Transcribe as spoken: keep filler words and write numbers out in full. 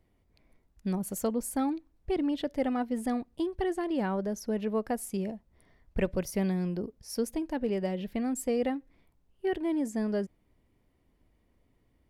Nossa solução permite ter uma visão empresarial da sua advocacia, proporcionando sustentabilidade financeira e organizando as